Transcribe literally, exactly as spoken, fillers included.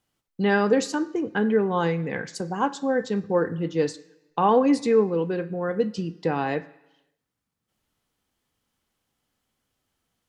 No, there's something underlying there. So that's where it's important to just always do a little bit of more of a deep dive.